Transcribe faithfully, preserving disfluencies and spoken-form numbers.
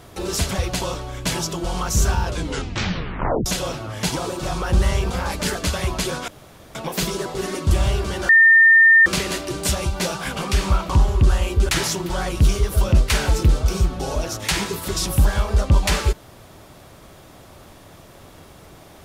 This paper, pistol on my side and y'all ain't got my name, high crap, thank you. My feet up in the game and I'm a minute to take her. I'm in my own lane, this one right here for the kinds of the E-boys. Either fish and frown up a